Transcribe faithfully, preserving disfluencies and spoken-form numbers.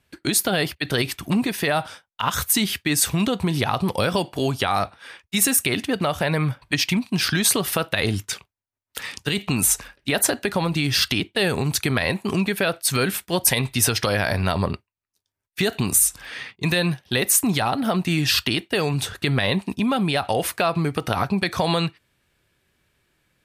Österreich beträgt ungefähr achtzig bis hundert Milliarden Euro pro Jahr. Dieses Geld wird nach einem bestimmten Schlüssel verteilt. Drittens, derzeit bekommen die Städte und Gemeinden ungefähr zwölf Prozent dieser Steuereinnahmen. Viertens, in den letzten Jahren haben die Städte und Gemeinden immer mehr Aufgaben übertragen bekommen,